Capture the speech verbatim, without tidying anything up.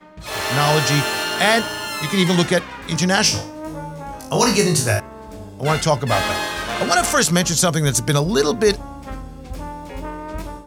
technology, and you can even look at international. I want to get into that. I want to talk about that. I want to first mention something that's been a little bit